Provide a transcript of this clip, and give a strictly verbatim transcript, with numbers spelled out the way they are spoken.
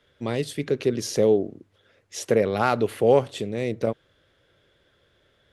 Mas fica aquele céu estrelado, forte, né? Então